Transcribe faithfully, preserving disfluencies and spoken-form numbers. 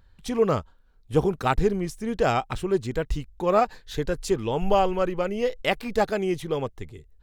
ছিল না যখন কাঠের মিস্ত্রিটা আসলে যেটা ঠিক করা সেটার চেয়ে লম্বা আলমারি বানিয়ে একই টাকা নিয়েছিল আমার থেকে।